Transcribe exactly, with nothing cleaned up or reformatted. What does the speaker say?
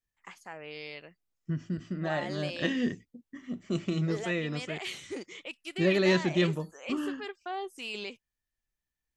A saber, Ay, ¿cuál no. es? No La sé, no primera, sé. es que de Mira que leí verdad hace es, tiempo. es súper fácil.